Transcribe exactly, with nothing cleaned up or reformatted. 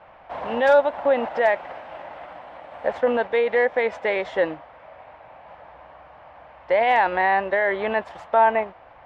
Nova Quintet. That's from the Bay Airface Station. Damn, man, there are units responding.